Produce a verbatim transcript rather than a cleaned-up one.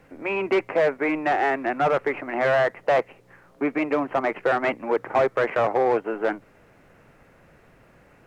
Me and Dick have been, and another fisherman here, Art Stack, we've been doing some experimenting with high pressure hoses and